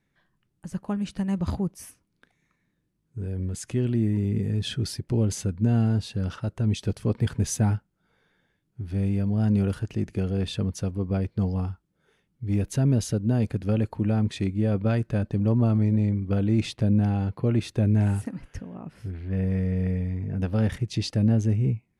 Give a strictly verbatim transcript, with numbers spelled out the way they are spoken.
אז הכל משתנה בחוץ. זה מזכיר לי איזשהו סיפור על סדנה, שאחת המשתתפות נכנסה, והיא אמרה, אני הולכת להתגרש, המצב בבית נורא. והיא יצאה מהסדנה, היא כתבה לכולם, כשהגיעה הביתה, אתם לא מאמינים, בעלי השתנה, הכל השתנה. זה מטורף. והדבר היחיד שהשתנה זה היא.